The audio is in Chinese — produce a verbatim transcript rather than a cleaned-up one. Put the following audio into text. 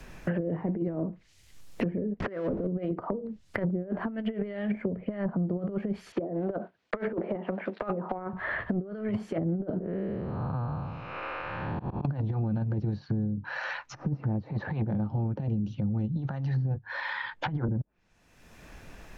就是还比较就是对我的胃口。感觉他们这边薯片很多都是咸的，不是薯片，什么是爆米花，很多都是咸的。我感觉我那个就是吃起来脆脆的，然后带点甜味，一般就是它有的